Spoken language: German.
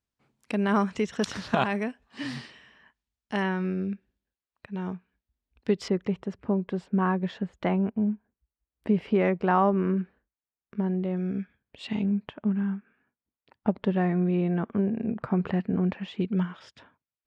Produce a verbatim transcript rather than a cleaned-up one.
Genau, die dritte Frage. Ähm, genau. Bezüglich des Punktes magisches Denken. Wie viel Glauben man dem schenkt oder ob du da irgendwie 'ne 'n kompletten Unterschied machst.